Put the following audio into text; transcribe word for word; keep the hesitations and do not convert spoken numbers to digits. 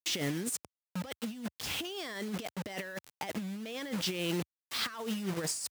but you can get better at managing how you respond